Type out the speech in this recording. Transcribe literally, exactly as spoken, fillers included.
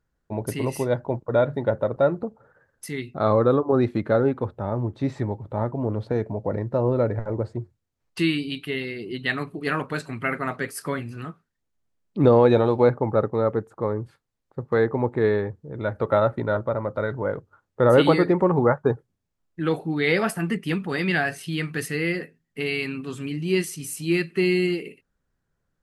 como que tú Sí, lo sí, podías comprar sin gastar tanto. sí. Ahora lo modificaron y costaba muchísimo, costaba como, no sé, como cuarenta dólares, algo así. Sí, y que ya no, ya no lo puedes comprar con Apex Coins, ¿no? No, ya no lo puedes comprar con Apex Coins. Eso fue como que la estocada final para matar el juego. Pero a ver, Sí, ¿cuánto tiempo lo jugaste? lo jugué bastante tiempo, eh. Mira, sí, empecé en dos mil diecisiete,